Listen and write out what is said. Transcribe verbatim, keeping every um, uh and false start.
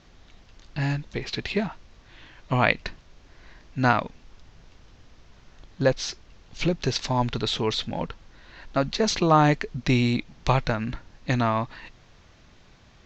and paste it here. Alright, now let's flip this form to the source mode. Now just like the button, you know,